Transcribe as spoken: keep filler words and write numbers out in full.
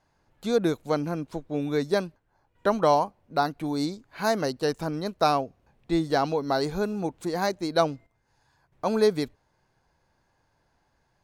chưa được vận hành phục vụ người dân. Trong đó, đáng chú ý, hai máy chạy thận nhân tạo, trị giá mỗi máy hơn một phẩy hai tỷ đồng. Ông Lê Việt